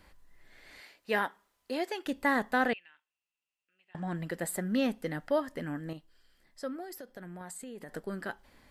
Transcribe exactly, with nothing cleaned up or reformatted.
Ja, ja jotenkin tämä tarina, mitä mä oon niin tässä miettinyt ja pohtinut, niin se on muistuttanut mua siitä, että kuinka